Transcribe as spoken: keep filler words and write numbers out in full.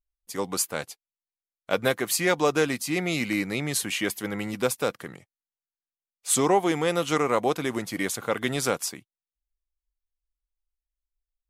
хотел бы стать. Однако все обладали теми или иными существенными недостатками. Суровые менеджеры работали в интересах организаций.